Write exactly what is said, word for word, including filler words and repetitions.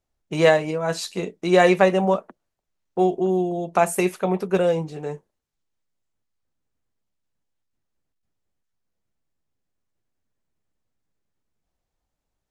E aí eu acho que. E aí vai demorar. O, o passeio fica muito grande, né?